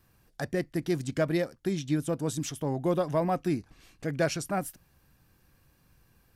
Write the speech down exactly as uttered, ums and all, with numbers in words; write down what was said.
опять-таки в декабре тысяча девятьсот восемьдесят шестого года в Алматы, когда шестнадцать